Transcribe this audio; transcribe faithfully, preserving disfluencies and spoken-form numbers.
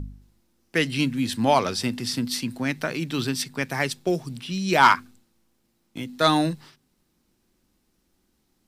pedindo esmolas entre cento e cinquenta e duzentos e cinquenta reais por dia. Então,